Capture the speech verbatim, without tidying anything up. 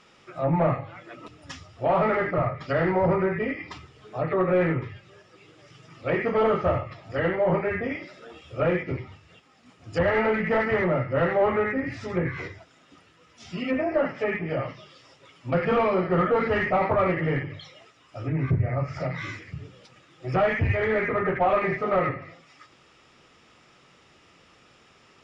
అమ్మ Vahanamitra Jaganmohan Reddy, auto driver, Rythu Bharosa Jaganmohan Reddy రైతు, జగన్ విద్యార్థి ఉన్నారు జగన్మోహన్ రెడ్డి స్టూడెంట్. ఈ విధంగా స్ట్రైట్ గా మధ్యలో రెండో చేయి కాపడానికి లేదు. అవినీతి ఆస్కారం నిజాయితీ కలిగినటువంటి పాలన ఇస్తున్నాడు.